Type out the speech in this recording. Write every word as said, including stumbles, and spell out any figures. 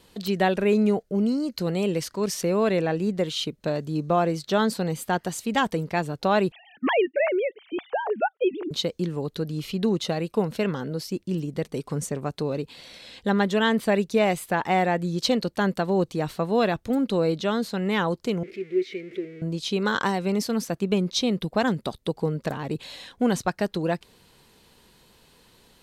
Oggi dal Regno Unito, nelle scorse ore, la leadership di Boris Johnson è stata sfidata in casa Tory, ma il premier si salva e vince il voto di fiducia, riconfermandosi il leader dei conservatori. La maggioranza richiesta era di centottanta voti a favore, appunto, e Johnson ne ha ottenuti duecentoundici, ma eh, ve ne sono stati ben centoquarantotto contrari. Una spaccatura